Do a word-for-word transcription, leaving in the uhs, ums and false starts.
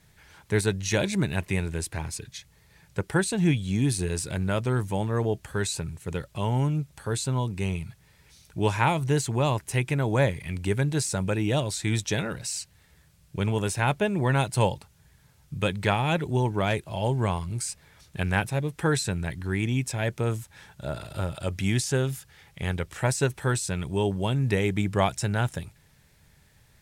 There's a judgment at the end of this passage. The person who uses another vulnerable person for their own personal gain will have this wealth taken away and given to somebody else who's generous. When will this happen? We're not told. But God will right all wrongs, and that type of person, that greedy type of uh, uh, abusive and oppressive person, will one day be brought to nothing.